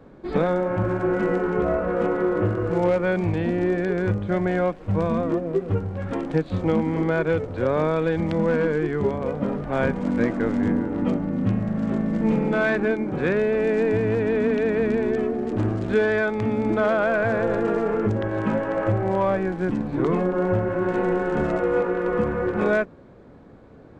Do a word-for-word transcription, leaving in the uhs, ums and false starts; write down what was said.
Whether near to me or far, it's no matter, darling, where you are, I think of you night and day, day and night. Why is it so that